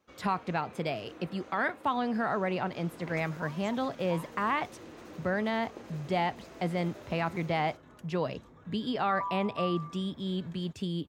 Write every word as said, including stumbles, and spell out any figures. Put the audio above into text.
talked about today. If you aren't following her already on Instagram, her handle is at Bernadebt, as in pay off your debt, joy. B E R N A D E B T